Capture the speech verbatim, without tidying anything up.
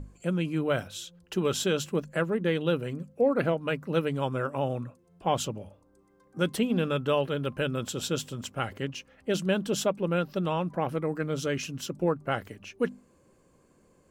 in the U S to assist with everyday living or to help make living on their own possible. The Teen and Adult Independence Assistance Package is meant to supplement the nonprofit organization support package, which